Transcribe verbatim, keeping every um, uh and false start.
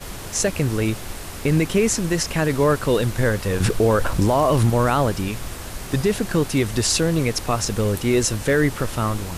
Secondly, in the case of this categorical imperative, or law of morality, the difficulty of discerning its possibility is a very profound one.